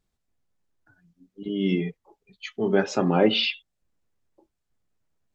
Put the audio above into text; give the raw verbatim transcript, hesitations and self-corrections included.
E a gente conversa mais.